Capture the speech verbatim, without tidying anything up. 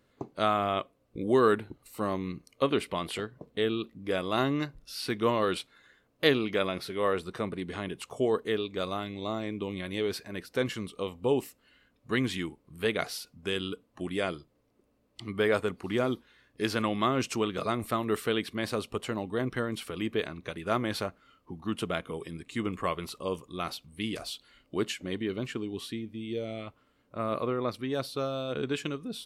Uh, word from other sponsor, El Galan Cigars. El Galan Cigars, the company behind its core El Galan line, Doña Nieves, and extensions of both, brings you Vegas del Purial. Vegas del Purial is an homage to El Galan founder Felix Mesa's paternal grandparents, Felipe and Caridad Mesa, who grew tobacco in the Cuban province of Las Villas, which maybe eventually we'll see the uh, uh, other Las Villas uh, edition of this